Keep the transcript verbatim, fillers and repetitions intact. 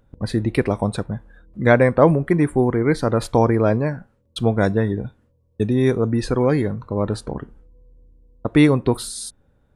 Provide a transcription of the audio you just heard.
Masih dikit lah konsepnya. Nggak ada yang tahu, mungkin di full release ada storyline-nya, semoga aja gitu. Jadi lebih seru lagi kan kalau ada story. Tapi untuk